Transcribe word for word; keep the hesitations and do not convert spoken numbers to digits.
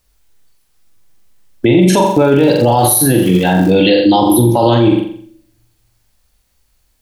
Beni çok böyle rahatsız ediyor yani böyle nabzım falan